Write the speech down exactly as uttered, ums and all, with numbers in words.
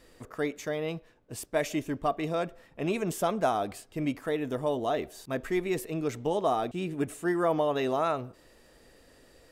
Crate training, especially through puppyhood, and even some dogs can be crated their whole lives. My previous English Bulldog, he would free roam all day long.